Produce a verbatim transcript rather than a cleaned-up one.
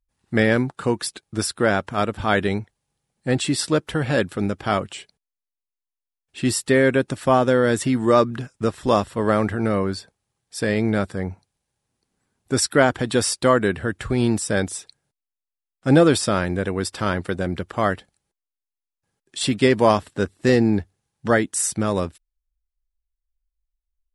Ma'am coaxed the scrap out of hiding, and she slipped her head from the pouch. She stared at the father as he rubbed the fluff around her nose, saying nothing. The scrap had just started her tween sense, another sign that it was time for them to part. She gave off the thin, bright smell of